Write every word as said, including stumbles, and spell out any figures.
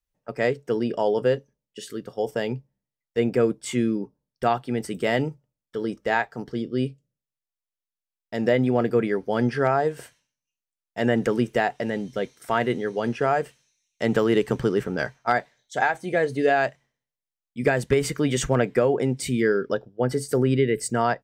Okay, delete all of it. Just delete the whole thing. Then go to Documents again. Delete that completely. And then you want to go to your OneDrive. And then delete that. And then like find it in your OneDrive. And delete it completely from there. Alright, so after you guys do that, you guys basically just want to go into your, like once it's deleted, it's not